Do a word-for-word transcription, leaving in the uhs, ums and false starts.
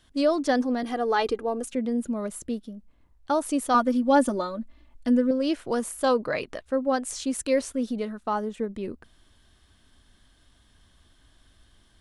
The old gentleman had alighted while Mister Dinsmore was speaking. Elsie saw that he was alone, and the relief was so great that for once she scarcely heeded her father's rebuke.